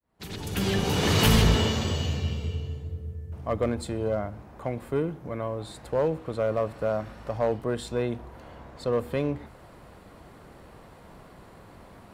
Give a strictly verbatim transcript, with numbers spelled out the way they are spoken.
I got into uh, Kung Fu when I was twelve because I loved uh, the whole Bruce Lee sort of thing.